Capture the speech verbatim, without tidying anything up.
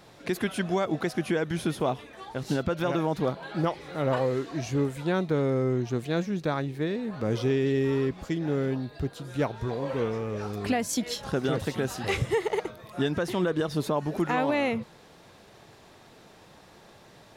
Qu'est-ce que tu bois ou qu'est-ce que tu as bu ce soir ? Alors, tu n'as pas de verre bah, devant toi. Non, alors euh, je, viens de, je viens juste d'arriver. Bah, j'ai pris une, une petite bière blonde. Euh... Classique. Très bien, classique. Très classique. Il y a une passion de la bière ce soir, beaucoup de gens. Ah ouais.